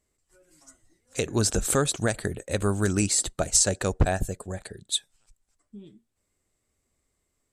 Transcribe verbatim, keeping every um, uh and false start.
It was the first record ever released by Psychopathic Records. Hmm.